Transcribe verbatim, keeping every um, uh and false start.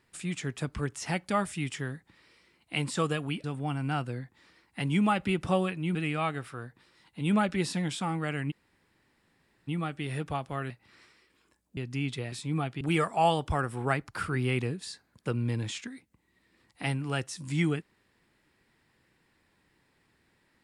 future, to protect our future, and so that we of one another. And you might be a poet and you a videographer, and you might be a singer-songwriter, and you might be a hip-hop artist, a D J, and you might be. We are all a part of Ripe Creatives, the ministry. And let's view it